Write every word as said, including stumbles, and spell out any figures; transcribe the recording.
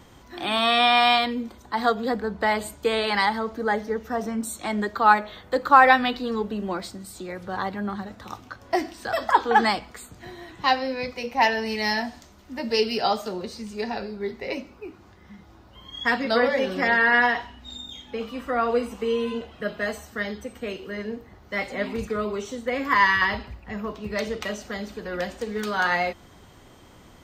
And I hope you had the best day, and I hope you like your presents and the card. The card I'm making will be more sincere, but I don't know how to talk. So, who's next? Happy birthday, Catalina. The baby also wishes you a happy birthday. Happy Lower birthday, Kat. Thank you for always being the best friend to Caitlin that every girl wishes they had. I hope you guys are best friends for the rest of your life.